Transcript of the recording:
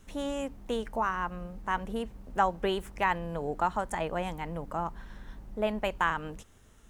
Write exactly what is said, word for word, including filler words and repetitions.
พี่ตีความตามที่เราบรีฟกันหนูก็เข้าใจว่าอย่างนั้นหนูก็เล่นไปตาม